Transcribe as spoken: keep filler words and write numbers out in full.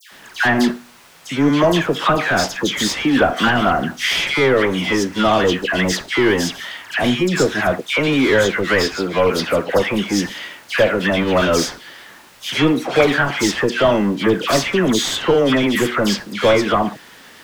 And the amount of podcasts that you see that man on sharing his knowledge and experience, and he doesn't have any air to grace about himself or think he's better than anyone else. He'll quite happily sit down with, I've seen him with so many different guys on